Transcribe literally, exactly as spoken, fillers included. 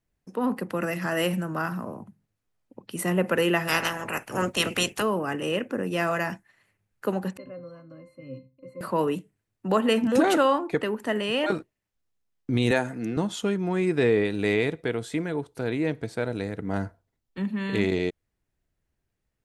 Supongo que por dejadez nomás, o, o quizás le perdí las ganas un rato, un tiempito a leer, pero ya ahora como que estoy reanudando ese, ese hobby. ¿Vos lees Claro, mucho? que ¿Te gusta leer? bueno, mira, no soy muy de leer, pero sí me gustaría empezar a leer más. Ujú.